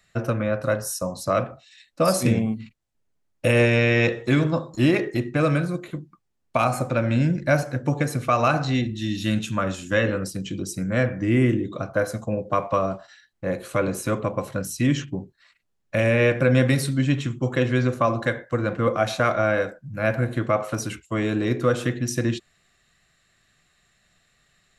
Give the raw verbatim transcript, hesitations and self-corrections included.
também a tradição, sabe? Então, assim, Sim. é, eu não, e, e pelo menos o que passa para mim é, é porque assim, falar de, de gente mais velha no sentido assim, né, dele, até assim como o Papa é, que faleceu, o Papa Francisco, é, para mim é bem subjetivo, porque às vezes eu falo que, é, por exemplo, eu achar, é, na época que o Papa Francisco foi eleito, eu achei que ele seria